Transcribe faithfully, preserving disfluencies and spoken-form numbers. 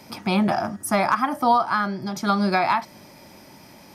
Commander. So I had a thought um, not too long ago.